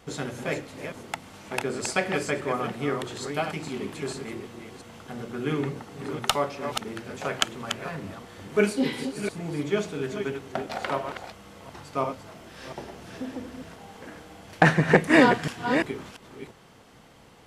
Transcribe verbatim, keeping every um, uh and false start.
There's an effect. Like there's a second effect going on here, which is static electricity, and the balloon is unfortunately attracted to my hand. But it's, it's, it's moving just a little bit. Stop. Stop. Stop.